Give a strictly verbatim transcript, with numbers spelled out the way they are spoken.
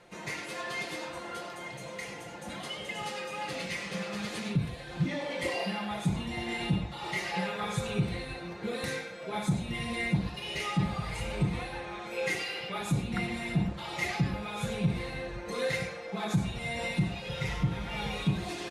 Watch me.